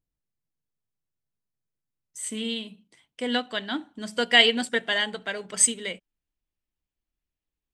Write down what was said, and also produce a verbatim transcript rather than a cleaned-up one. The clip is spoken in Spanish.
Sí, qué loco, ¿no? Nos toca irnos preparando para un posible